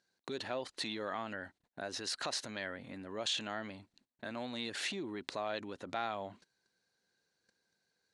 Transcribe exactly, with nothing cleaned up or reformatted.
Good health to your honor, as is customary in the Russian army, and only a few replied with a bow.